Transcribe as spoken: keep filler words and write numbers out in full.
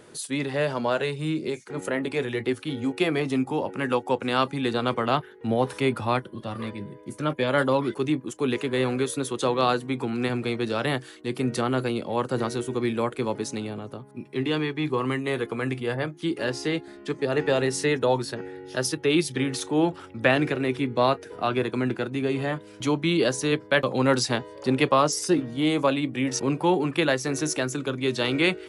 तस्वीर है हमारे ही एक फ्रेंड के रिलेटिव की यूके में, जिनको अपने डॉग को अपने आप ही ले जाना पड़ा मौत के घाट उतारने के लिए। इतना प्यारा डॉग, खुद ही उसको लेके गए होंगे। उसने सोचा होगा आज भी घूमने हम कहीं पे जा रहे हैं, लेकिन जाना कहीं और था जहाँ से उसको कभी लौट के वापस नहीं आना था। इंडिया में भी गवर्नमेंट ने रिकमेंड किया है कि ऐसे जो प्यारे प्यारे से डॉग्स हैं, ऐसे तेईस ब्रीड्स को बैन करने की बात आगे रिकमेंड कर दी गई है। जो भी ऐसे पेट ओनर्स हैं जिनके पास ये वाली ब्रीड्स, उनको उनके लाइसेंसेस कैंसिल कर दिए जाएंगे।